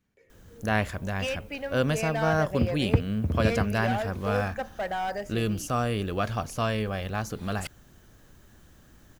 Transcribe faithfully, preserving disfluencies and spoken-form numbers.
ได้ครับได้ครับ एक भी नाเออไม่ทราบว่าคุณผู้หญิงพอจะจำได้ไหมครับว่า गोल्ड का पड़ा द ลืม सीढ़ी สร้อยหรือว่าถอดสร้อยไว้ล่าสุดเมื่อไหร่